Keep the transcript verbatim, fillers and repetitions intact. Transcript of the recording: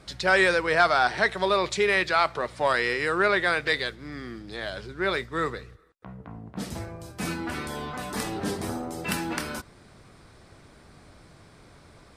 to tell you that we have a heck of a little teenage opera for you. You're really going to dig it. Mm, yes, it's really groovy.